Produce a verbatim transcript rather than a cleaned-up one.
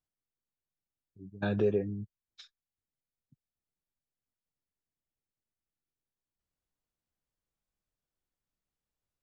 Rica ederim.